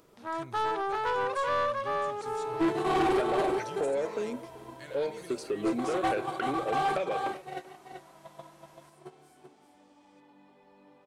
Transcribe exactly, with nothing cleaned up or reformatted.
The last pouring of the cylinder has been uncovered.